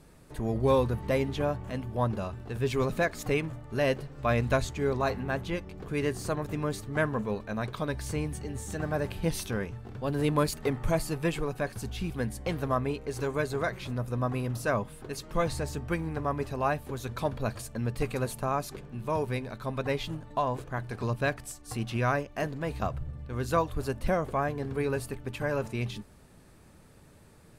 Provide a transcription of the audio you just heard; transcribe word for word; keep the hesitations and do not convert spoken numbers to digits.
to a world of danger and wonder. The visual effects team, led by Industrial Light and Magic, created some of the most memorable and iconic scenes in cinematic history. One of the most impressive visual effects achievements in The Mummy is the resurrection of the mummy himself. This process of bringing the mummy to life was a complex and meticulous task involving a combination of practical effects, C G I, and makeup. The result was a terrifying and realistic portrayal of the ancient